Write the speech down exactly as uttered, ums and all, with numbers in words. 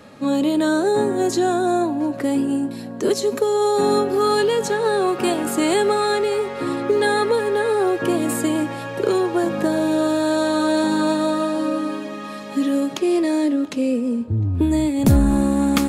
और ना जाऊं कहीं तुझको भूल जाऊं, कैसे माने ना मनाऊं कैसे तू बता। रुके ना रुके नैना